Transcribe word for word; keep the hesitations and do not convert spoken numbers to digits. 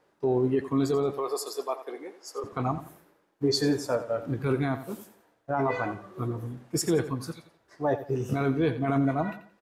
तो ये खुलने से पहले थोड़ा सा सर से बात करेंगे। सर आपका नाम? विश्वजीत सर। घर गए आपका? रांगापानी। रांगापानी। किसके लिए फ़ोन सर? वाइफ के लिए। मैडम जी, मैडम का नाम?